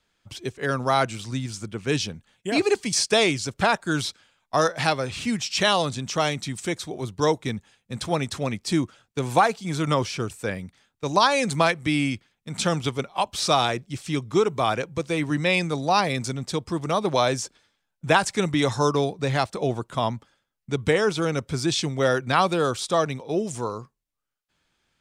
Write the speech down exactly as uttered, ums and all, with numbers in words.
if Aaron Rodgers leaves the division. Yes. Even if he stays, the Packers are have a huge challenge in trying to fix what was broken in twenty twenty-two. The Vikings are no sure thing. The Lions might be, in terms of an upside, you feel good about it, but they remain the Lions, and until proven otherwise, that's going to be a hurdle they have to overcome. The Bears are in a position where now they're starting over.